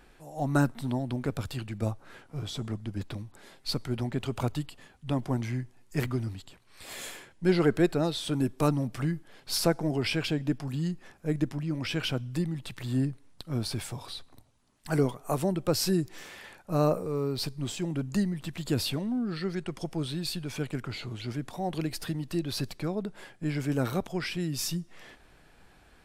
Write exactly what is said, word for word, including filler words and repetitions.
en maintenant donc à partir du bas euh, ce bloc de béton. Ça peut donc être pratique d'un point de vue ergonomique. Mais je répète, hein, ce n'est pas non plus ça qu'on recherche avec des poulies. Avec des poulies, on cherche à démultiplier euh, ces forces. Alors, avant de passer à euh, cette notion de démultiplication, je vais te proposer ici de faire quelque chose. Je vais prendre l'extrémité de cette corde et je vais la rapprocher ici